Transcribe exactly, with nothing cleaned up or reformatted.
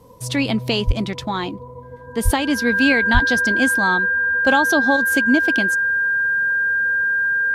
history and faith intertwine. The site is revered not just in Islam, but also holds significance